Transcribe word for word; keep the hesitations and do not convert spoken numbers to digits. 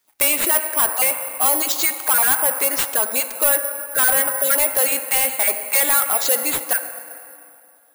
पेशात खातें अनिश्चित काळा खातीर स्थगीत कर कारण कोणे तरी तें हॅक केलां अशें दिसता.